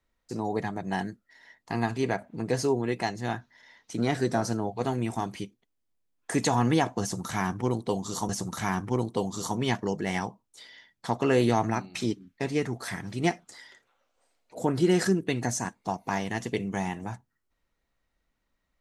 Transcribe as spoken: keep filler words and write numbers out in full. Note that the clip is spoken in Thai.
สโนว์ไปทำแบบนั้นทั้งๆที่แบบมันก็สู้มาด้วยกันใช่ไหมทีเนี้ยคือจอห์นสโนว์ก็ต้องมีความผิดคือจอห์นไม่อยากเปิดสงครามพูดตรงๆคือเขาเปิดสงครามพูดตรงๆคือเขาไม่อยากรบแล้วเขาก็เลยยอมรับผิดอืมเพื่อที่จะถูกขังทีเนี้ยคนที่ได้ขึ้นเป็นกษัตริย์ต่อไปน่าจะเป็นแบรนด์ปะ